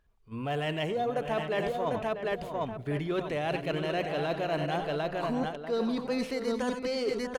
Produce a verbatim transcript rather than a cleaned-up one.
मला नाही आवडत हा प्लॅटफॉर्म हा प्लॅटफॉर्म व्हिडिओ तयार करणाऱ्या कलाकारांना कलाकारांना कमी पैसे देतात ते